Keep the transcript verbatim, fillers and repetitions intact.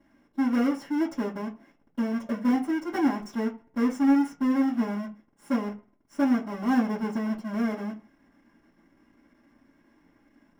He rose from the table, and, advancing to the master, Rosamond spoon in hand, said, somewhat alarmed at his own temerity,